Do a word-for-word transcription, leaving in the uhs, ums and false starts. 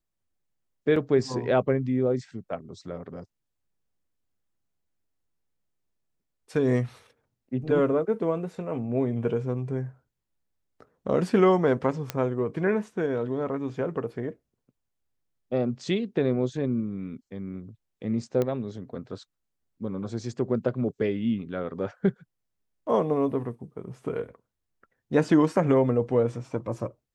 pero pues he Oh, aprendido a disfrutarlos, la verdad. sí, ¿Y de tú? verdad que tu banda suena muy interesante. A ver si luego me pasas algo. ¿Tienen este alguna red social para seguir? Em, sí, tenemos en, en, en Instagram, nos encuentras, bueno, no sé si esto cuenta como P I, la verdad. Oh, no, no te preocupes. Este, ya si gustas, luego me lo puedes este, pasar.